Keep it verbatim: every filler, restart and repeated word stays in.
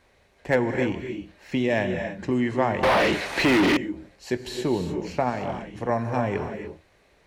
Cewri, ffien, clwyfau, piw, sipswn, llai, fronhaul.